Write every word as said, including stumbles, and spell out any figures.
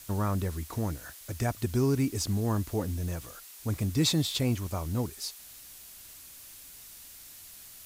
around every corner, adaptability is more important than ever. When conditions change without notice,